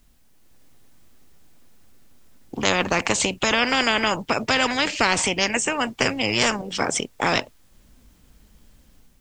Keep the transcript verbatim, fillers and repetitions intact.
De verdad que sí, pero no, no, no, pe- pero muy fácil, en ese momento de mi vida muy fácil. A ver,